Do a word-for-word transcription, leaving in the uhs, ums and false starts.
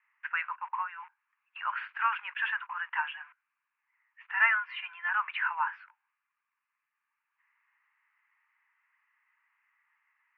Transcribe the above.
swojego pokoju i ostrożnie przeszedł korytarzem, starając się nie narobić hałasu.